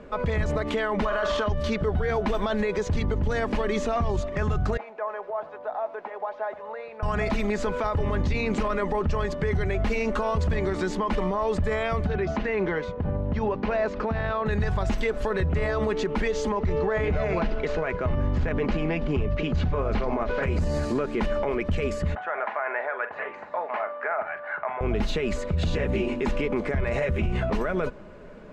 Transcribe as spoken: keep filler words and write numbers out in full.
My pants not caring what I show. Keep it real with my niggas. Keep it playing for these hoes. It look clean, don't it? Washed it the other day. Watch how you lean on it. Eat me some five oh one jeans on it. Roll joints bigger than King Kong's fingers. And smoke them hoes down to they stingers. You a class clown, and if I skip for the damn with your bitch smoking grade A. You know what? It's like I'm seventeen again. Peach fuzz on my face. Looking on the case. Trying to find the hella taste. Oh my God. I'm on the chase. Chevy, it's getting kinda heavy. Relevant.